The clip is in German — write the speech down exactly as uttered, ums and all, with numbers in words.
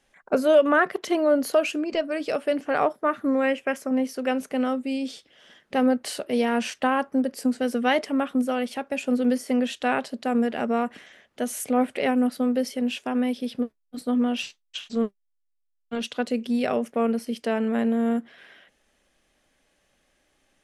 Also Marketing und Social Media würde ich auf jeden Fall auch machen, nur ich weiß noch nicht so ganz genau, wie ich damit ja starten bzw. weitermachen soll. Ich habe ja schon so ein bisschen gestartet damit, aber das läuft eher noch so ein bisschen schwammig. Ich mu- muss noch mal sch- so eine Strategie aufbauen, dass ich dann meine